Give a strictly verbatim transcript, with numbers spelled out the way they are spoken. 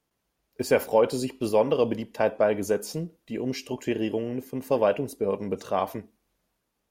Es erfreute sich besonderer Beliebtheit bei Gesetzen, die Umstrukturierungen von Verwaltungsbehörden betrafen.